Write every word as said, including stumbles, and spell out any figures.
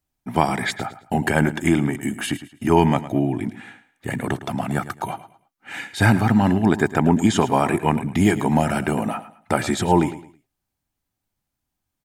Vaarista on käynyt ilmi yksi, joo mä kuulin, jäin odottamaan jatkoa. Sähän varmaan luulet, että mun isovaari on Diego Maradona, tai siis oli.